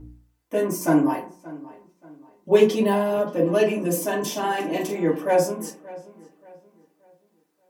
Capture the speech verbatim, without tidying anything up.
Then sunlight. Waking up and letting the sunshine enter your presence.